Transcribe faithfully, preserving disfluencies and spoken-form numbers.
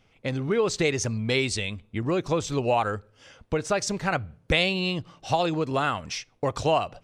And the real estate is amazing. You're really close to the water, but it's like some kind of banging Hollywood lounge or club.